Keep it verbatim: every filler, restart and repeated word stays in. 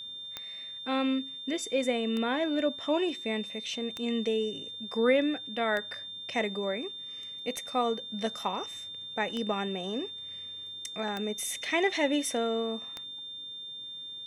Um, this is a My Little Pony fanfiction in the grim dark category. It's called The Cough by Ebon Main. Um, it's kind of heavy, so